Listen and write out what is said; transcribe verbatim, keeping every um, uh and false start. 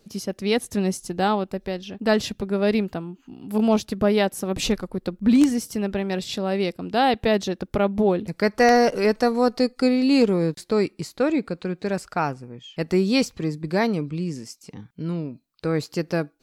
ответственности, да, вот опять же, дальше поговорим, там, вы можете бояться вообще какой-то близости, например, с человеком, да, опять же, это про боль. Так это, это вот и коррелирует с той историей, которую ты рассказываешь. Это и есть про избегание близости. Ну, то есть это